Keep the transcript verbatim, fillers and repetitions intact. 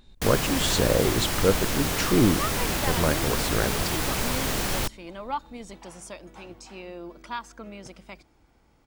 What you say is perfectly true, said Michael with serenity. You know, rock music does a certain thing to you, classical music affects